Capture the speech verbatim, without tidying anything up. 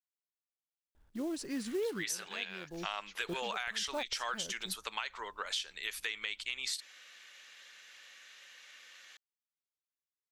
Yours is really recently um, that will actually charge character. students with a microaggression if they make any. St